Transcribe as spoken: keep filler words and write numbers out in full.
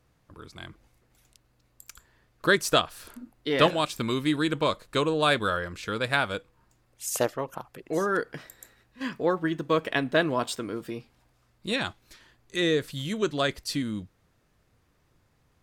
remember his name. Great stuff. Yeah. Don't watch the movie. Read a book. Go to the library. I'm sure they have it. Several copies. Or, or read the book and then watch the movie. Yeah. If you would like to